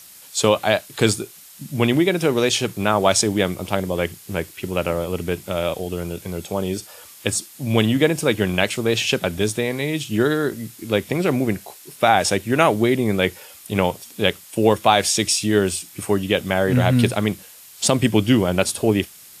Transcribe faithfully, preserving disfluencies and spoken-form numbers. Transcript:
So I, because when we get into a relationship now, when I say we, I'm, I'm talking about like like people that are a little bit uh, older in, the, in their twenties. It's when you get into like your next relationship at this day and age, you're like things are moving fast. Like you're not waiting like, you know, like four, five, six years before you get married mm-hmm. or have kids. I mean, some people do, and that's totally